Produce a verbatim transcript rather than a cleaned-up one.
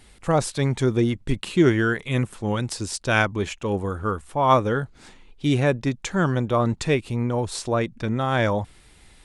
Trusting to the peculiar influence established over her father, he had determined on taking no slight denial.